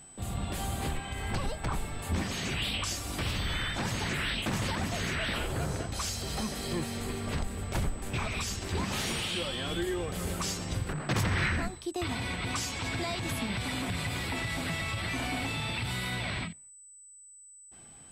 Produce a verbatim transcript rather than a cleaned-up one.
やるようだ。本気ではないですね。